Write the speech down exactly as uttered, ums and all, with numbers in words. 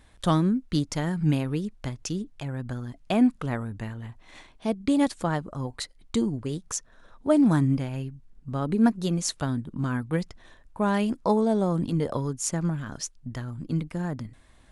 Tom, Peter, Mary, Patty, Arabella and Clarabella had been at Five Oaks two weeks when one day Bobby McGinnis found Margaret crying all alone in the old summer house down in the garden.